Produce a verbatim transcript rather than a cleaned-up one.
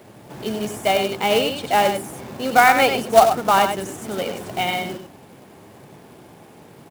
in this day and age, as the environment is what provides us to live, and